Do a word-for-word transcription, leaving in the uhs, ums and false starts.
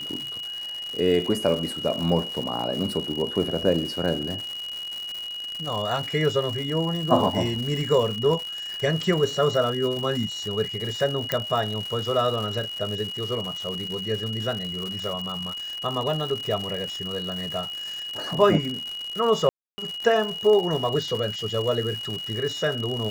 tutto. E questa l'ho vissuta molto male. Non so, tu, tuoi fratelli, sorelle? No, anche io sono figlio unico e Oh, mi ricordo che anch'io questa cosa la vivevo malissimo perché crescendo in campagna un po' isolato, a una certa mi sentivo solo, ma avevo tipo dieci undici anni e glielo dicevo a mamma, mamma, quando adottiamo un ragazzino della mia età? Poi, non lo so, il tempo, uno, ma questo penso sia uguale per tutti, crescendo uno